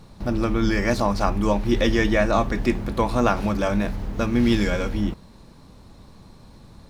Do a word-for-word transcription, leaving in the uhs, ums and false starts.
มันเราเหลือแค่สองสามดวงพี่ไอเยอะแยะแล้วเอาไปติดไปตรงข้างหลังหมดแล้วเนี่ยเราไม่มีเหลือแล้วพี่